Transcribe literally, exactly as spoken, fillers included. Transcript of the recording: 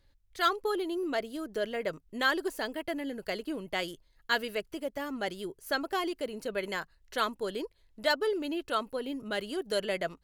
ట్రాంపోలినింగ్ మరియు దొర్లడం నాలుగు సంఘటనలను కలిగి ఉంటాయి, అవి వ్యక్తిగత మరియు సమకాలీకరించబడిన ట్రాంపోలిన్, డబుల్ మినీ ట్రాంపోలిన్ మరియు దొర్లడం.